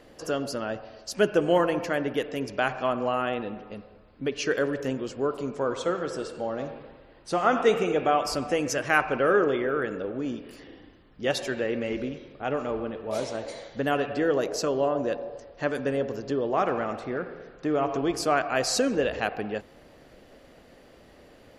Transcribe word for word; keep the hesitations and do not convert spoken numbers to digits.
systems, and I spent the morning trying to get things back online and, and make sure everything was working for our service this morning. So I'm thinking about some things that happened earlier in the week, yesterday maybe. I don't know when it was. I've been out at Deer Lake so long that haven't been able to do a lot around here throughout the week, so I, I assume that it happened yesterday.